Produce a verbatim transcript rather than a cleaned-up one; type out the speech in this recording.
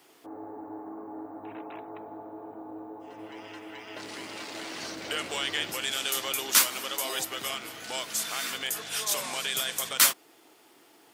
Them boy get bullied on the revolution, but I've always begun. Box, hand me me. Somebody life I got